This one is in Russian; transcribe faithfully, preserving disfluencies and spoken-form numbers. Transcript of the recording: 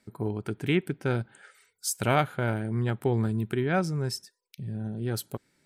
какого-то трепета, страха. У меня полная непривязанность. Я спокойно